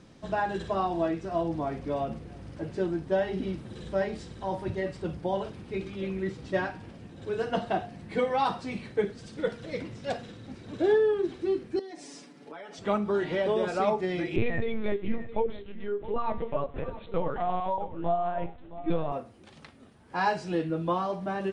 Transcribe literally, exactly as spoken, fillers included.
Mannered barweight, oh my god. Until the day he faced off against a bollock-kicking English chap with a karate cruiser. Who did this? Lance Gunberg had that out. The ending that you posted in your blog about that story. Oh my god. Aslin, the mild-mannered